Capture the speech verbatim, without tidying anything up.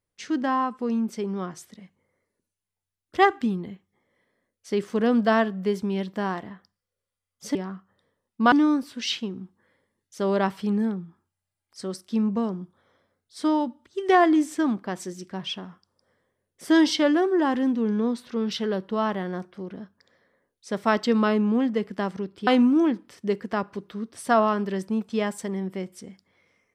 ciuda voinței noastre. Prea bine, să-i furăm dar dezmierdarea, să ea mai ne însușim, să o rafinăm, să o schimbăm, să o idealizăm, ca să zic așa, să înșelăm la rândul nostru înșelătoarea natură, să facem mai mult decât a vrut ea, mai mult decât a putut sau a îndrăznit ea să ne învețe.